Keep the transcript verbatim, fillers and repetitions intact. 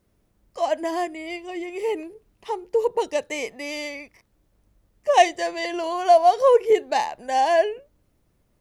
ก่อนหน้านี้เขายังเห็นทำตัวปกติดีใครจะไม่รู้ล่ะว่าเขาคิดแบบนั้น